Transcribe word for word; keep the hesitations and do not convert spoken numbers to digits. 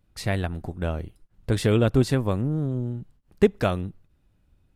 sai lầm cuộc đời. Thực sự là tôi sẽ vẫn tiếp cận